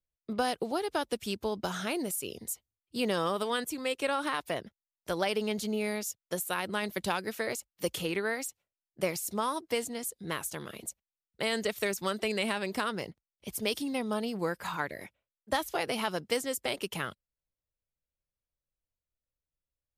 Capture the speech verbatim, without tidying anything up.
But what about the people behind the scenes? You know, the ones who make it all happen. The lighting engineers, the sideline photographers, the caterers. They're small business masterminds. And if there's one thing they have in common, it's making their money work harder. That's why they have a business bank account